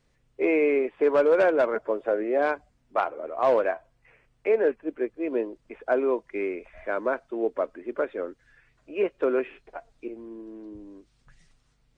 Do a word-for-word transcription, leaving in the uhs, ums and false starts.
eh, se valora la responsabilidad bárbaro. Ahora, en el triple crimen es algo que jamás tuvo participación, y esto lo lleva en,